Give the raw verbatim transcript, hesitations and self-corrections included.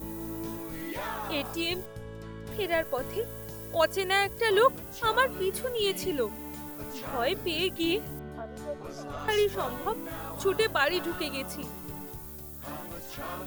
ATM ফেরার পথে অচেনা একটা লোক আমার পিছু নিয়েছিল। ভয় পেয়ে গিয়ে আমি যতই সম্ভব ছুটে বাড়ি ঢুকে গেছি।